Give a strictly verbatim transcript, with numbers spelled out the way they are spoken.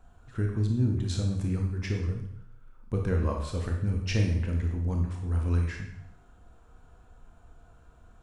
Secret was new to some of the younger children, but their love suffered no change under the wonderful revelation.